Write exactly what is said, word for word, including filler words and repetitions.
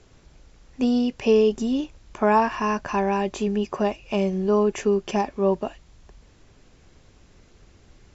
Lee Peh Gee Prabhakara Jimmy Quek and Loh Choo Kiat Robert